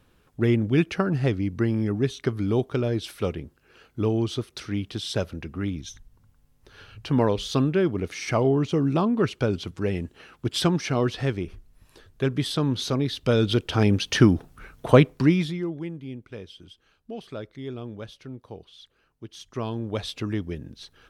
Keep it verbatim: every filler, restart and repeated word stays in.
Rain will turn heavy, bringing a risk of localised flooding, lows of three to seven degrees. Tomorrow Sunday will have showers or longer spells of rain, with some showers heavy. There'll be some sunny spells at times too, quite breezy or windy in places, most likely along western coasts, with strong westerly winds,